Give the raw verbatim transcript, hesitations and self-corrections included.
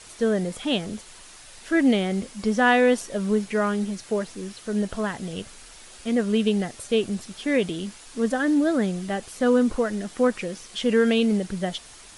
still in his hand, Ferdinand, desirous of withdrawing his forces from the Palatinate, and of leaving that state in security, was unwilling that so important a fortress should remain in the possession